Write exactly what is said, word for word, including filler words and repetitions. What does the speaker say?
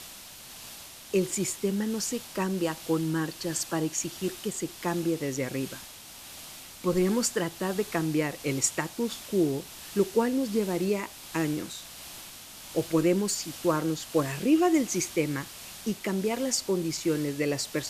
El sistema no se cambia con marchas para exigir que se cambie desde arriba. Podríamos tratar de cambiar el status quo, lo cual nos llevaría años. O podemos situarnos por arriba del sistema y cambiar las condiciones de las personas